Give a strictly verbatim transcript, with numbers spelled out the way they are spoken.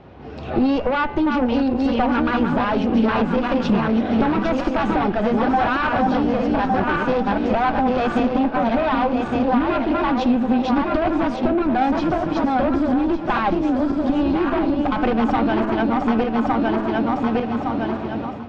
E o atendimento se torna mais ágil e mais efetivo. Então, uma classificação que às vezes demorava dias para acontecer, ela acontece em tempo real, no aplicativo, de todos os comandantes, todos os militares que lidam a prevenção à violência nas nossas, a prevenção à violência nas nossas, a prevenção à violência nas nossas.